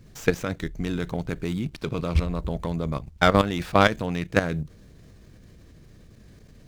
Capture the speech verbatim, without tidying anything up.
sept cents quelques mille de comptes à payer, puis tu n'as pas d'argent dans ton compte de banque. Avant les fêtes, on était à